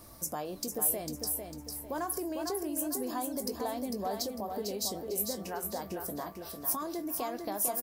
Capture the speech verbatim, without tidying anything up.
by eighty percent. One of the major reasons behind the decline in vulture population is the drug diclofenac, found in the carcass of